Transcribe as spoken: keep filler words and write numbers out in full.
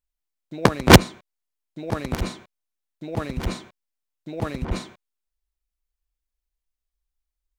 mornings, mornings, mornings, mornings.